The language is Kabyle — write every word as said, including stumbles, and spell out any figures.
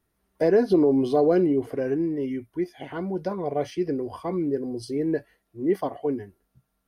Arraz n umẓawan yufraren, yewwi-t Ḥamuda Racid n uxxam n yilmeẓyen n Iferḥunen.